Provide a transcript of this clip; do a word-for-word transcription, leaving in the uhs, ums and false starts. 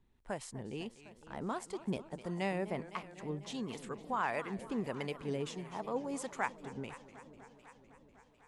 Personally, I must admit that the nerve and actual genius required in finger manipulation have always attracted me.